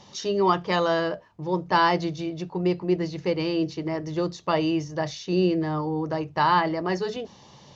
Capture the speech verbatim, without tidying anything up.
tinham aquela vontade de, de comer comidas diferentes, né, de outros países, da China ou da Itália, mas hoje